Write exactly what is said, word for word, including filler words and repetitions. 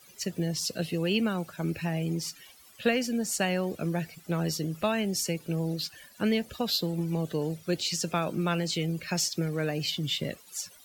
effectiveness of your email campaigns, closing the sale and recognising buying signals, and the Apostle model, which is about managing customer relationships.